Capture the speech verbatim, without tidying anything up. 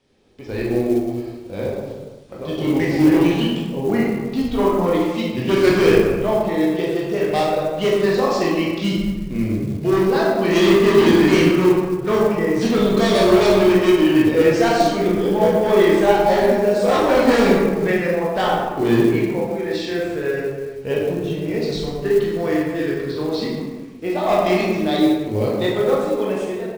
Ça y est, bon. Hein? Titre honorifique. Oui, titre honorifique. De bienfaiteur. Donc, bienfaiteur, bah, bienfaisant, c'est l'équipe. Bon, là, vous avez donc, si vous avez un ça, sur le moment, et ça, mais les montants, y compris les chefs coutumiers, ce sont eux qui vont aider le président aussi. Et ça va venir d'Inaï. Et maintenant, si vous connaissez